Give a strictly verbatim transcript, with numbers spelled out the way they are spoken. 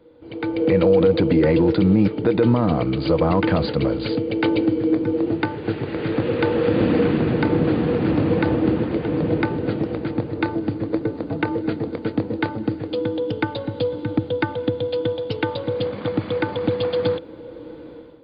in order to be able to meet the demands of our customers.